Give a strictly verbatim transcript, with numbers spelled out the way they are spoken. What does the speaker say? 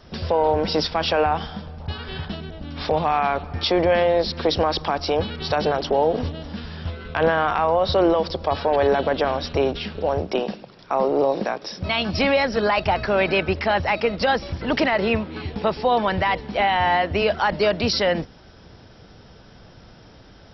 For Missus Fashola, for her children's Christmas party, twenty twelve. And uh, I would also love to perform with Lagbaja on stage one day. I would love that. Nigerians would like Akorede because I can just, looking at him perform on that, uh, the, at the audition.